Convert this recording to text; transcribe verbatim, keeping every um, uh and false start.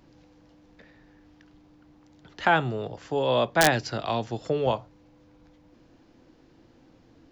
探母 for a bite of horn